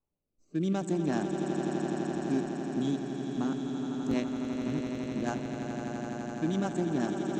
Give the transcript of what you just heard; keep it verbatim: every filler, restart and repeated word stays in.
すみませんが、すみませんが、すみませんが、